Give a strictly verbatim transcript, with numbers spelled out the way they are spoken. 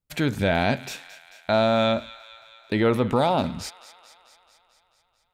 After that, uh, they go to the bronze.